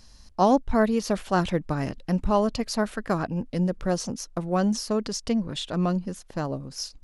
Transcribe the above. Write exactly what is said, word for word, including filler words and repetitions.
All parties are flattered by it, and politics are forgotten in the presence of one so distinguished among his fellows.